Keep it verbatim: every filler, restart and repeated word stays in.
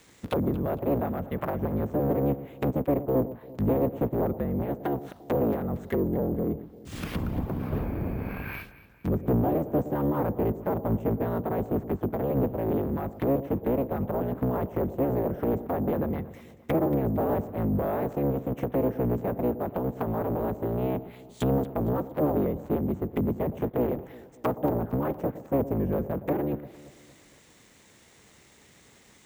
Итоги два-три, домашнее поражение Сызрани, и теперь клуб делит четвертое место с Ульяновской «Волгой». Баскетболисты Самары перед стартом чемпионата Российской Суперлиги провели в Москве четыре контрольных матча, все завершились победами. Первыми сдалась эм бэ а семьдесят четыре шестьдесят три, потом Самара была сильнее Химок Подмосковья семьдесят пятьдесят четыре. В повторных матчах с этими же соперниками